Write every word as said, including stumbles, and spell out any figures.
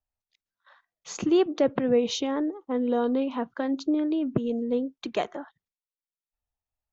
Sleep deprivation and learning have continually been linked together.